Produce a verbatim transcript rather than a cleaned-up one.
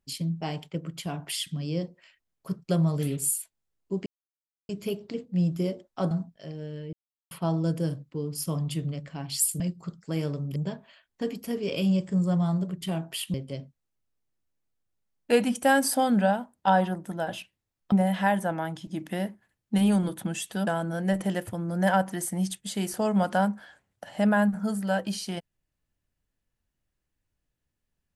için belki de bu çarpışmayı kutlamalıyız. Bu bir, bir teklif miydi? Adam e, falladı bu son cümle karşısında. Kutlayalım da. Tabii tabii en yakın zamanda bu çarpışma dedi. Dedikten sonra ayrıldılar. Yine her zamanki gibi neyi unutmuştu? Yani ne telefonunu ne adresini hiçbir şey sormadan hemen hızla işi